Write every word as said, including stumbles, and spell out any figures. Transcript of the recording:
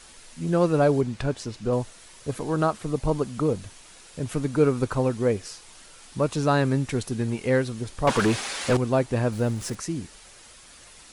You know that I wouldn't touch this bill if it were not for the public good, and for the good of the colored race, much as I am interested in the heirs of this property and would like to have them succeed.